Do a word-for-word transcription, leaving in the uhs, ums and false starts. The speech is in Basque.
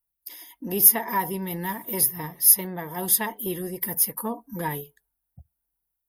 Giza adimena ez da zenbait gauza irudikatzeko gai.